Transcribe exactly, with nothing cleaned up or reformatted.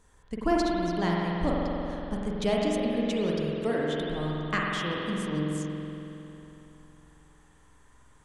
The question was blandly put, but the judge's incredulity verged upon actual insolence.